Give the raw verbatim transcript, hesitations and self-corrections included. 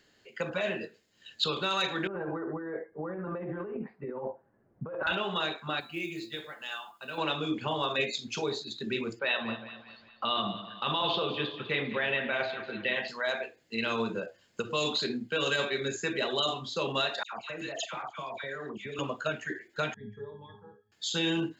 competitive. So it's not like we're doing it. We're we're we're in the major league still. But I know my, my gig is different now. I know when I moved home, I made some choices to be with family. Um, I'm also just became brand ambassador for the Dancing Rabbit. You know, the the folks in Philadelphia, Mississippi, I love them so much. I'll play that Choctaw hair. We're giving them a country country trail marker soon.